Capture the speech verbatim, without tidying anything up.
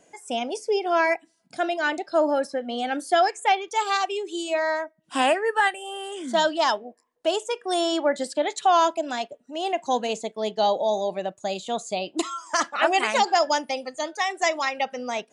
Sammy Sweetheart, coming on to co-host with me, and I'm so excited to have you here. Hey, everybody. So, yeah, basically, we're just going to talk, and, like, me and Nicole basically go all over the place. You'll see. I'm okay. going to talk about one thing, but sometimes I wind up in, like,